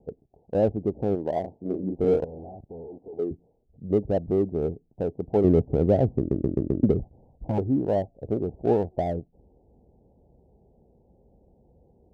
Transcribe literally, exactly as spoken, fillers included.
And as we get turned off, you know, they until they make that bridge or start supporting this transaction. So he lost, I think it was four or five